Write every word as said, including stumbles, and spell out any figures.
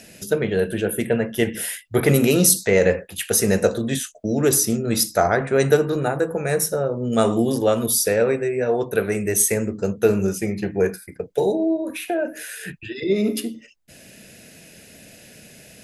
Justamente, né? Tu já fica naquele. Porque ninguém espera, que tipo assim, né? Tá tudo escuro assim no estádio, aí do do nada começa uma luz lá no céu e daí a outra vem descendo cantando assim, tipo, aí tu fica, poxa, gente.